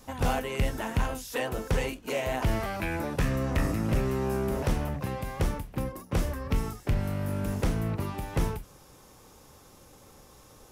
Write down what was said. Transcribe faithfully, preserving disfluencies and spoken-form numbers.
Party in the house, celebrate, yeah.